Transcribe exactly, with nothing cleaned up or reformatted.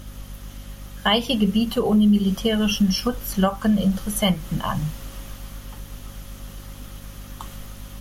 Reiche Gebiete ohne militärischen Schutz locken Interessenten an.